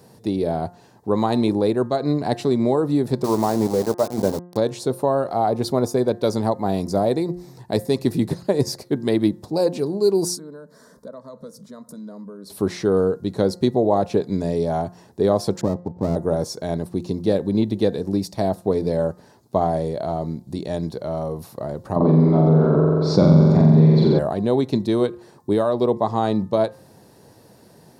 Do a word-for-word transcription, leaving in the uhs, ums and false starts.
the uh, Remind Me Later button. Actually, more of you have hit the Remind Me Later button than a pledge so far. Uh, I just want to say that doesn't help my anxiety. I think if you guys could maybe pledge a little sooner, that'll help us jump the numbers for sure, because people watch it and they uh, they also track the progress. And if we can get, we need to get at least halfway there by um, the end of uh, probably another seven to ten days or there. I know we can do it. We are a little behind, but